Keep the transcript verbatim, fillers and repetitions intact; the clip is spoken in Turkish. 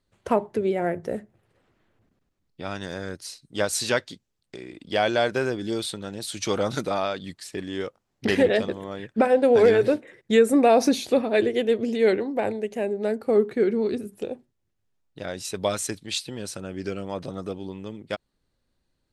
Tatlı bir yerde. Yani evet. Ya sıcak e, yerlerde de biliyorsun hani suç oranı daha yükseliyor benim Evet. tanımıma göre. Ben de bu Hani arada yazın daha suçlu hale gelebiliyorum. Ben de kendimden korkuyorum o yüzden. ya işte bahsetmiştim ya sana bir dönem Adana'da bulundum.